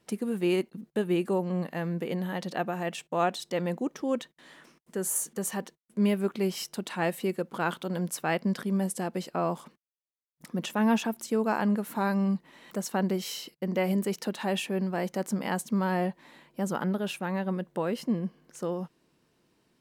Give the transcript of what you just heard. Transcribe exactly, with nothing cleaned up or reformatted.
Bewe- Bewegung ähm, beinhaltet, aber halt Sport, der mir gut tut. Das, das hat mir wirklich total viel gebracht. Und im zweiten Trimester habe ich auch mit Schwangerschafts-Yoga angefangen. Das fand ich in der Hinsicht total schön, weil ich da zum ersten Mal ja so andere Schwangere mit Bäuchen so